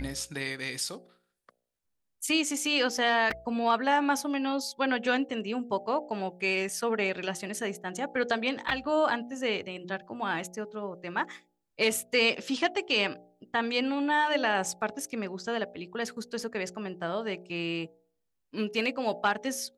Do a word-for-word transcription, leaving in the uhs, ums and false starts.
de, de eso. Sí, sí, sí, o sea, como habla más o menos, bueno, yo entendí un poco como que es sobre relaciones a distancia, pero también algo antes de, de entrar como a este otro tema, este, fíjate que también una de las partes que me gusta de la película es justo eso que habías comentado, de que mm, tiene como partes